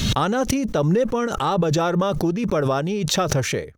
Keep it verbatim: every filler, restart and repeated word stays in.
આનાથી તમને પણ આ બજારમાં કૂદી પડવાની ઈચ્છા થશે.